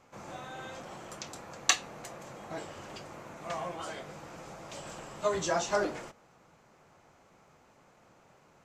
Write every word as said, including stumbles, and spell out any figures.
Alright. Hold on, hold on one second. Hurry, Josh, hurry.